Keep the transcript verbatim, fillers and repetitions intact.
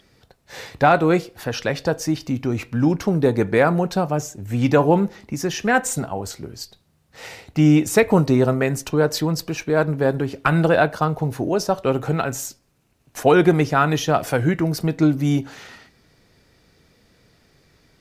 Dadurch verschlechtert sich die Durchblutung der Gebärmutter, was wiederum diese Schmerzen auslöst. Die sekundären Menstruationsbeschwerden werden durch andere Erkrankungen verursacht oder können als Folge mechanischer Verhütungsmittel wie